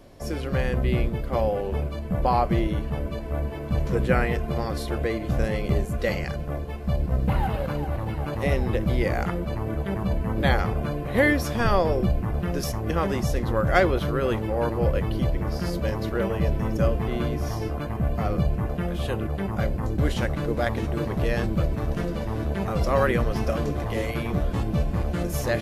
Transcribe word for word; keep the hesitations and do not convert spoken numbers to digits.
Scissorman being called Bobby, the giant monster baby thing, is Dan. And yeah. Now, here's how this how these things work. I was really horrible at keeping suspense really in these L Ps. I, I should have. I wish I could go back and do them again, but I was already almost done with the game. The session.